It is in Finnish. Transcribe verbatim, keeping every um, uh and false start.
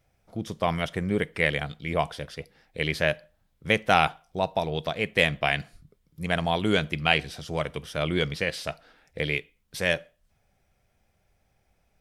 kutsutaan myöskin nyrkkeilijän lihakseksi, eli se vetää lapaluuta eteenpäin nimenomaan lyöntimäisessä suorituksessa ja lyömisessä, eli se